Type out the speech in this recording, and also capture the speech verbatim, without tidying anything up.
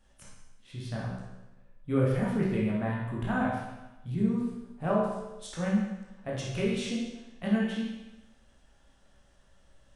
she said. "You have everything a man could have. Youth, health, strength, education, energy."